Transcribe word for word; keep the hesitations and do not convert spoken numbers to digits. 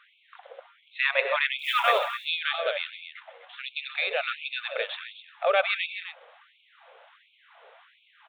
sea mejor en el no, señor, está bien. Solo quiero que ir a la unidad de prensa. Ahora viene.